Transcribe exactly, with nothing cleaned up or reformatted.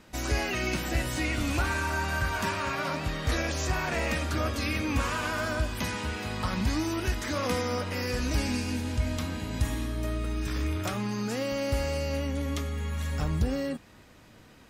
Crediți-mă că sarem kotima anunako eli. Amen. Amen.